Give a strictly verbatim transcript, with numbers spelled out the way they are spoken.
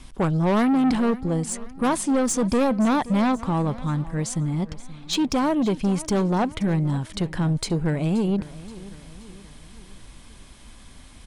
Forlorn and hopeless, Graciosa dared not now call upon Percinet. She doubted if he still loved her enough to come to her aid.